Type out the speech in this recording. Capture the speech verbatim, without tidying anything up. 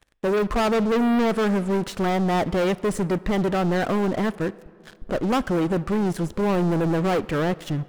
They would probably never have reached land that day if this had depended on their own effort, but luckily the breeze was blowing them in the right direction.